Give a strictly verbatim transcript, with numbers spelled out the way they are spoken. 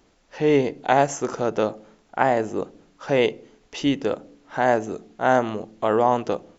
He asked as he peed his arm around